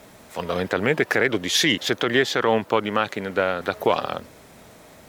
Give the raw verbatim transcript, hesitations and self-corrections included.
Fondamentalmente credo di sì. Se togliessero un po' di macchine da, da qua,